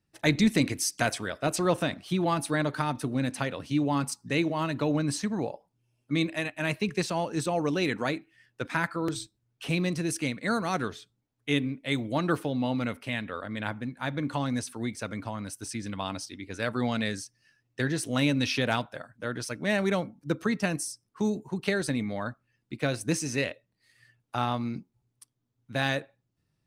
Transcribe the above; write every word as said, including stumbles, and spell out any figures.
I do think it's that's real. That's a real thing. He wants Randall Cobb to win a title. He wants they want to go win the Super Bowl. I mean, and, and I think this all is all related, right? The Packers came into this game. Aaron Rodgers, in a wonderful moment of candor. I mean, I've been I've been calling this for weeks. I've been calling this the season of honesty because everyone is they're just laying the shit out there. They're just like, man, we don't the pretense. Who who cares anymore? Because this is it. Um, that